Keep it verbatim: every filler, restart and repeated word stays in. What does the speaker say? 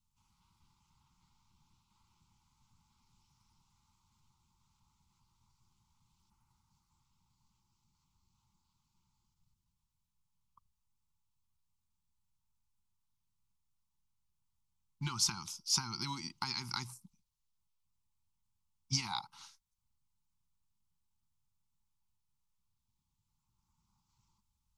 No, south. South. I, I, I, yeah.